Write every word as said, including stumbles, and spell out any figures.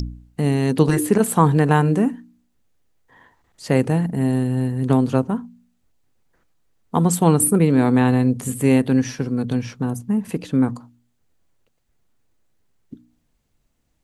Ee, dolayısıyla sahnelendi şeyde ee, Londra'da. Ama sonrasını bilmiyorum yani hani diziye dönüşür mü dönüşmez mi fikrim yok.